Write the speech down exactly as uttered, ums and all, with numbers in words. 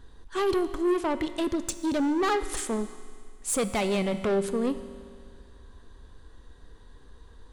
I don't believe I'll be able to eat a mouthful, said Diana dolefully.